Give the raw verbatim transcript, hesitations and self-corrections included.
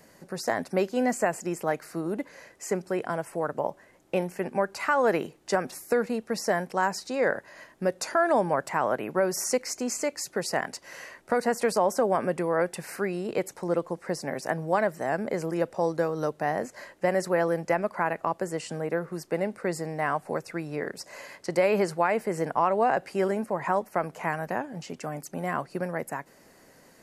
percent, making necessities like food simply unaffordable. Infant mortality jumped thirty percent last year. Maternal mortality rose sixty-six percent. Protesters also want Maduro to free its political prisoners, and one of them is Leopoldo Lopez, Venezuelan Democratic opposition leader who's been in prison now for three years. Today, his wife is in Ottawa appealing for help from Canada, and she joins me now. Human rights activist.